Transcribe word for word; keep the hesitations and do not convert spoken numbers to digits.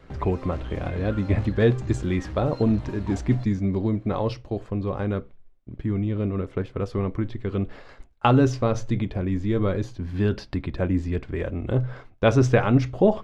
Codematerial. Ja? Die, die Welt ist lesbar und äh, es gibt diesen berühmten Ausspruch von so einer Pionierin oder vielleicht war das sogar eine Politikerin, alles, was digitalisierbar ist, wird digitalisiert werden. Ne? Das ist der Anspruch